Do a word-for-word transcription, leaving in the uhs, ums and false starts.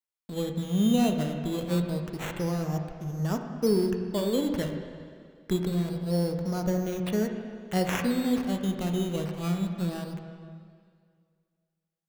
would never be able to store up enough food for winter, began Old Mother Nature as soon as everybody was on hand.